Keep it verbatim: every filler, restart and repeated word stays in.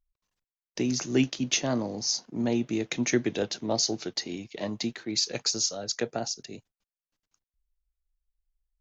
These leaky channels may be a contributor to muscle fatigue and decreased exercise capacity.